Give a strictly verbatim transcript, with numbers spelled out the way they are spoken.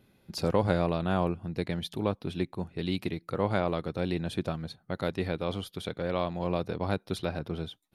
Metsa roheala näol on tegemist ulatusliku ja liigirikka rohealaga Tallinna südames, väga tiheda asustusega elamualade vahetus läheduses.